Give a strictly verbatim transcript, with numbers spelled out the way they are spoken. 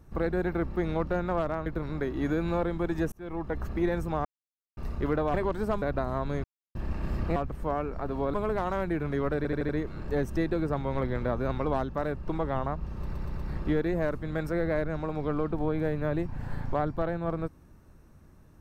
Separate ഒരു trip ഇങ്ങോട്ട് തന്നെ വരാനിട്ടുണ്ട്. ഇതെന്ന് പറയുമ്പോൾ ഒരു ജസ്റ്റ് റൂട്ട് എക്സ്പീരിയൻസ് മാത്രം. ഇവിടെ കുറച്ച് സംഭവം ഡാം, വാട്ടർഫാൾ, അതുപോലെ നമ്മൾ കാണാൻ വേണ്ടിയിട്ടുണ്ട്. ഇവിടെ ഒരു എസ്റ്റേറ്റ് ഒക്കെ സംഭവങ്ങളൊക്കെ ഉണ്ട്. അത് നമ്മൾ വാൽപ്പാറ എത്തുമ്പോൾ കാണാം. ഈ ഒരു ഹെയർ പിൻ ഫെൻസൊക്കെ കയറി നമ്മൾ മുകളിലോട്ട് പോയി കഴിഞ്ഞാൽ വാൽപ്പാറ എന്ന് പറയുന്നത്